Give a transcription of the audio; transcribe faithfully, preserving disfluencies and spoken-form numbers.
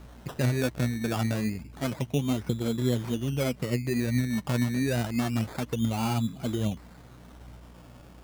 تهيئة بالعمل. الحكومة الفيدرالية الجديدة تؤدي اليمين القانونية أمام الحاكم العام اليوم.